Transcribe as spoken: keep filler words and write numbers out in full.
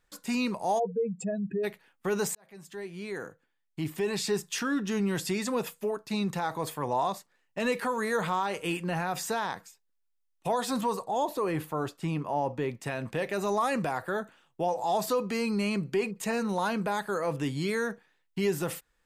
team all Big Ten pick for the second straight year. He finished his true junior season with fourteen tackles for loss and a career-high eight and a half sacks. Parsons was also a first-team all Big Ten pick as a linebacker, while also being named Big Ten Linebacker of the Year. He is the